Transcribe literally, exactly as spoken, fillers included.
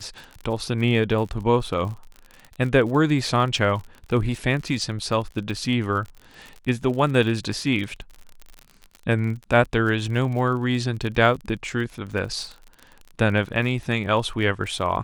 Dulcinea del Toboso, and that worthy Sancho, though he fancies himself the deceiver, is the one that is deceived, and that there is no more reason to doubt the truth of this than of anything else we ever saw.